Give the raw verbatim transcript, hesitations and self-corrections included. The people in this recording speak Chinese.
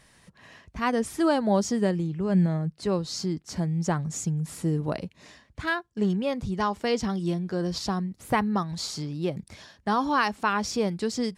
他的思维模式的理论呢，就是成长型思维。它里面提到非常严格的三三盲实验，然后后来发现就是